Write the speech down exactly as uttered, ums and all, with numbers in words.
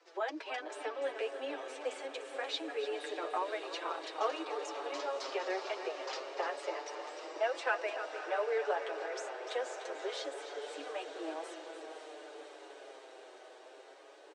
One pan of simple and baked meals. They send you fresh ingredients that are already chopped. All you do is put it all together and bake it. That's it. No chopping, no weird leftovers. Just delicious, easy to make meals.